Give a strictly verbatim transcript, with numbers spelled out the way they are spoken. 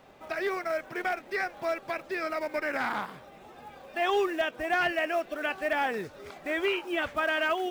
treinta y uno del primer tiempo del partido de La Bombonera. De un lateral al otro lateral. De Viña para Araújo.